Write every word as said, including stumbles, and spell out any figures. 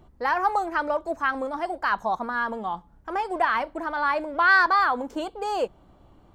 แล้วถ้ามึงทำรถกูพังมึงต้องให้กูกราบขอขมามึงเหรอทำไมให้กูด่ากูทำอะไรมึงบ้าเปล่ามึงคิดดิ